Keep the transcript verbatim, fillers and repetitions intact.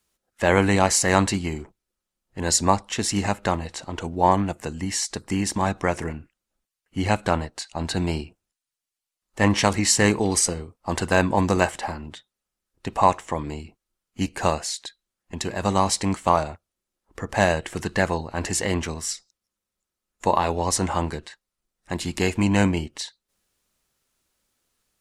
Verily I say unto you, inasmuch as ye have done it unto one of the least of these my brethren, ye have done it unto me. Then shall he say also unto them on the left hand, Depart from me, ye cursed, into everlasting fire, prepared for the devil and his angels. For I was an hungered, and ye gave me no meat.